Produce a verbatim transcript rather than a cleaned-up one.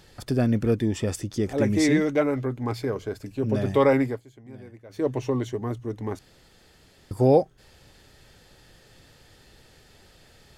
Αυτή ήταν η πρώτη ουσιαστική εκτίμηση. Αλλά και δεν κάνανε προετοιμασία ουσιαστική. Οπότε ναι. τώρα είναι και αυτή σε μια διαδικασία όπως όλες οι ομάδες προετοιμασίας. Εγώ